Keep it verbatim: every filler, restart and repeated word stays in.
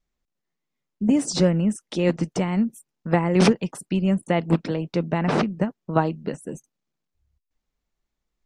These journeys gave the Danes valuable experience that would later benefit the White Buses.